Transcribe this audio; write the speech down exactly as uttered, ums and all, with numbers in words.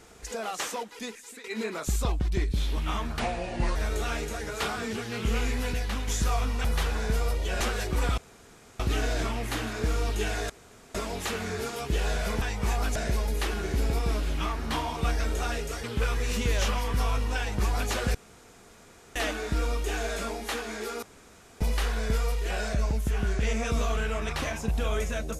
that I soaked it, sitting in a soap dish. Well, I'm on like a light, like a light, when the heat, when that blue star, don't fill it up, yeah, yeah, don't fill it up, yeah, don't fill it up, yeah, don't fill it up. I'm on like a light, like a belly, yeah, strong all night, I tell it, yeah, don't fill it up, don't fill it up, yeah, don't fill it up. In here loaded on the Casadores at the